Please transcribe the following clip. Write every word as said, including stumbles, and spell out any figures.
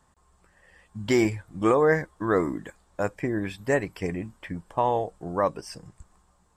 De Glory Road appears dedicated to Paul Robeson.